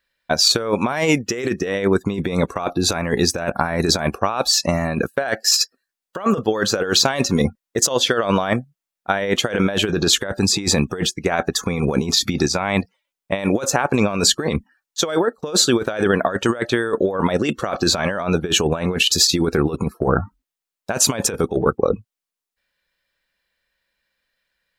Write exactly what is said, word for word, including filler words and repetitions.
So my day-to-day with me being a prop designer is that I design props and effects from the boards that are assigned to me. It's all shared online. I try to measure the discrepancies and bridge the gap between what needs to be designed and what's happening on the screen. So I work closely with either an art director or my lead prop designer on the visual language to see what they're looking for. That's my typical workload.